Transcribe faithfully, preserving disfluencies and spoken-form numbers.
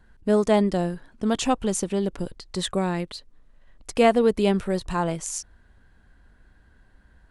Mildendo, the metropolis of Lilliput, described, together with the emperor's palace.